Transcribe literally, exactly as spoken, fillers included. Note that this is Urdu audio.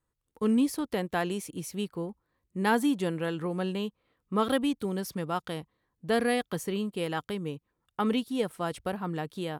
انیس سو تینتالیس عیسوی کو نازی جنرل رومل نے مغربی تونس میں واقع درۂ قصرین کے علاقے میں امریکی افواج پر حملہ کیا۔